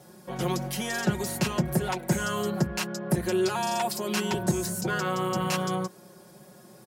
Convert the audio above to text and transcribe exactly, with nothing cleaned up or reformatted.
I'm a king, I go stop till I'm crowned. Take a laugh for me to smile.